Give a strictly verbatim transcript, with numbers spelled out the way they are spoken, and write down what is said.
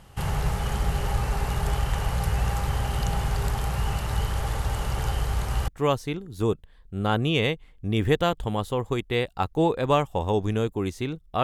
আছিল য'ত নানীয়ে নিভেথা থমাছৰ সৈতে আকৌ এবাৰ সহ-অভিনয় কৰিছিল।